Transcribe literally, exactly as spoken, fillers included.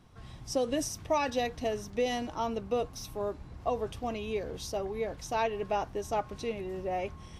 So this project has been on the books for over twenty years, so we are excited about this opportunity today.